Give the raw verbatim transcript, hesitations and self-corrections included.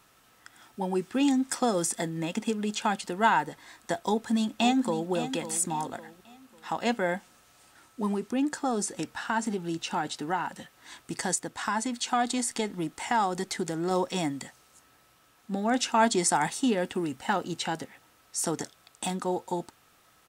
When we bring and close a negatively charged rod, the opening angle will get smaller. However, when we bring close a positively charged rod, because the positive charges get repelled to the low end, more charges are here to repel each other, so the angle op